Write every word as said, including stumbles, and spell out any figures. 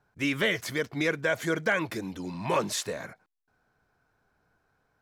Die Welt wird mir dafür danken, du Monster.